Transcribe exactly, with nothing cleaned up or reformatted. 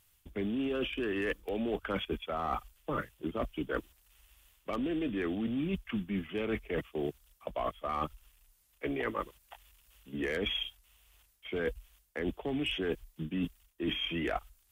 when you share or more cancers are fine, it's up to them. But maybe there we need to be very careful about our any amount. Yes, say and come say be a seer.